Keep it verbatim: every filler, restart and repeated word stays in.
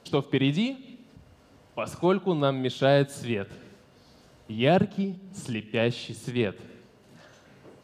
что впереди, поскольку нам мешает свет. Яркий, слепящий свет.